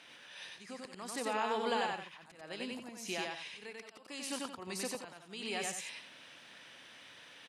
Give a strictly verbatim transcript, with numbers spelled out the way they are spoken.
Dijo que no se va a doblar ante la delincuencia y recalcó que hizo el compromiso con las familias